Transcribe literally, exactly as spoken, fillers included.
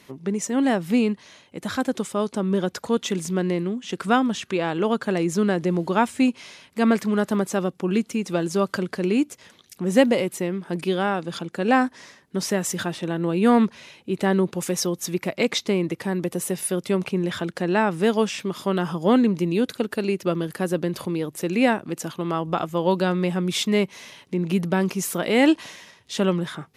בניסיון להבין את אחת התופעות המרתקות של זמננו, שכבר משפיעה לא רק על האיזון הדמוגרפי, גם על תמונת המצב הפוליטית ועל זו הכלכלית, וזה בעצם הגירה וכלכלה, נושא השיחה שלנו היום. איתנו פרופסור צביקה אקשטיין, דקן בית הספר טיומקין לכלכלה, וראש מכון אהרון למדיניות כלכלית במרכז הבינתחומי הרצליה, וצריך לומר בעברו גם המשנה לנגיד בנק ישראל. שלום לך.